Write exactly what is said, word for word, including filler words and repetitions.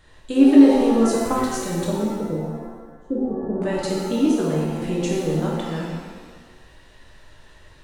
Even if he was a Protestant or Lutheran, she could convert him easily if he truly loved her.